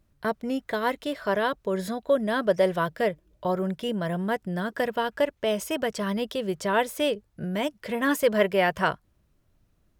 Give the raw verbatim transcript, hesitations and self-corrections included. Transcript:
अपनी कार के खराब पुर्जों को न बदलवाकर और उनकी मरम्मत न करवाकर पैसे बचाने के विचार से मैं घृणा से भर गया था।